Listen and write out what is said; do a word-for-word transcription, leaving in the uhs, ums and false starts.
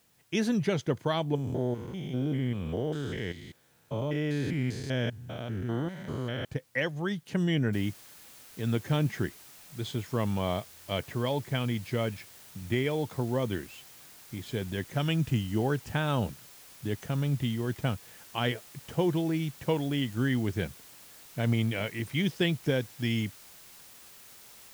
isn't just a problem to every community in the country. This is from uh, uh, Terrell County Judge Dale Carruthers. He said, they're coming to your town. They're coming to your town. I totally, totally agree with him. I mean, uh, if you think that the